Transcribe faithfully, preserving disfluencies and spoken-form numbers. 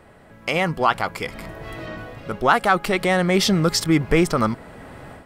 and Blackout Kick. The Blackout Kick animation looks to be based on the